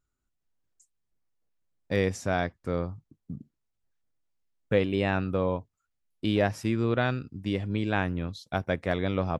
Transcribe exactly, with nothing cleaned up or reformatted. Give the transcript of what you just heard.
Exacto, peleando y así duran diez mil años hasta que alguien los